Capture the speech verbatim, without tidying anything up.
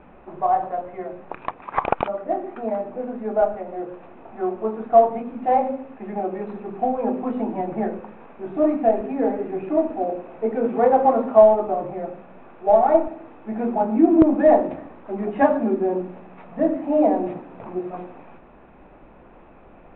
bicep here. Now this hand, this is your left hand here. Your, what's this called, Tiki Tay? Because you're going to be, this is your pulling or pushing hand here. Your Suri Tay here is your short pull. It goes right up on his collarbone here. Why? Because when you move in, and your chest moves in, this hand,